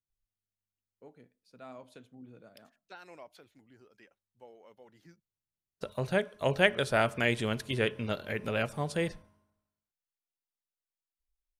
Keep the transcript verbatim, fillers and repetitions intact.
Okay, så der er opsalgsmuligheder der, ja. Der er nogle opsalgsmuligheder der, hvor, hvor de hid. So I'll take I'll take this half now. Do you want to get out in the out in the left hand side?